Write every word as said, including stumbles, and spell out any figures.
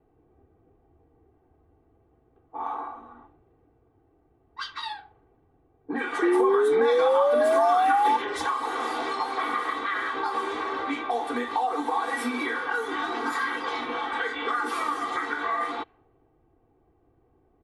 New Transformers Mega Optimus Prime! The ultimate Autobot is here!